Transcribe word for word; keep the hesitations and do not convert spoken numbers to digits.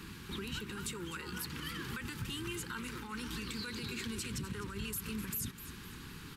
করি, সেটা হচ্ছে oils. But the thing is, আমি অনেক ইউটিউবার থেকে শুনেছি যাদের অয়েলি স্কিন, বাট